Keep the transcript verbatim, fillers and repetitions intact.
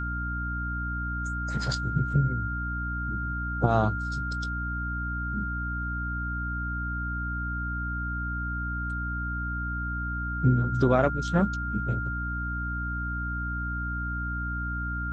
हाँ दोबारा पूछना।